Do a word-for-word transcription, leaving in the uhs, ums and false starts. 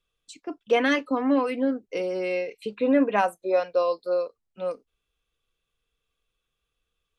çıkıp genel kamuoyunun e, fikrinin biraz bu yönde olduğunu